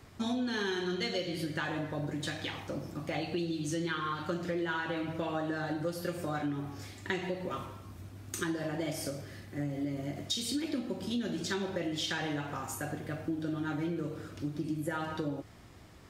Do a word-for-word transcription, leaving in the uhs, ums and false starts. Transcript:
Non, non deve risultare un po' bruciacchiato, ok? Quindi bisogna controllare un po' il, il vostro forno. Ecco qua. Allora adesso eh, le, ci si mette un pochino, diciamo, per lisciare la pasta, perché appunto non avendo utilizzato